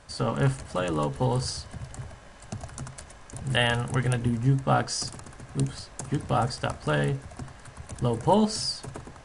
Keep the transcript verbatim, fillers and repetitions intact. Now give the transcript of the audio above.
So if play low pulse, then we're gonna do jukebox, oops, jukebox.play low pulse,